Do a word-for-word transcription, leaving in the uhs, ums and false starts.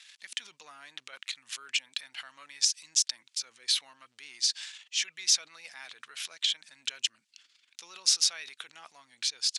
If to the blind but convergent and harmonious instincts of a swarm of bees should be suddenly added reflection and judgment, the little society could not long exist.